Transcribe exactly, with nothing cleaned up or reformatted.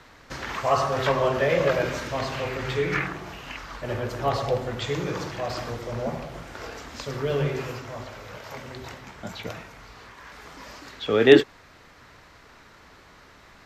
possible for one day, then it's possible for two. And if it's possible for two, it's possible for more. So really, it is possible. That's right. So it is